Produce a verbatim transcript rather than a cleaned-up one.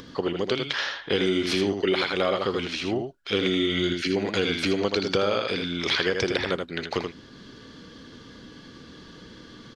بالموديل. الفيو كل حاجه لها علاقه بالفيو. الفيو الفيو موديل ده الحاجات اللي احنا بنكون